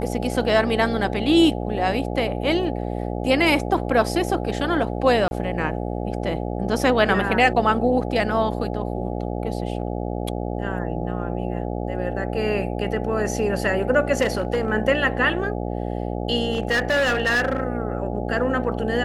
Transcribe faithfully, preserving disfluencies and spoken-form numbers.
que se quiso quedar mirando una película, ¿viste? Él tiene estos procesos que yo no los puedo frenar, ¿viste? Entonces, bueno, claro. me genera como angustia, enojo y todo junto, qué sé yo. Ay, no, amiga, de verdad que, ¿qué te puedo decir? O sea, yo creo que es eso, te mantén la calma y trata de hablar o buscar una oportunidad